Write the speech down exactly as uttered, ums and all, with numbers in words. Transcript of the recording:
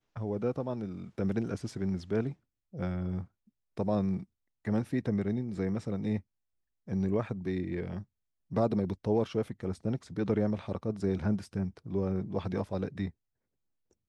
هو ده طبعا التمرين الاساسي بالنسبه لي. آه طبعا كمان في تمرين زي مثلا ايه، ان الواحد بي بعد ما بيتطور شويه في الكاليستانكس بيقدر يعمل حركات زي الهاند ستاند، اللي هو الواحد يقف على ايديه.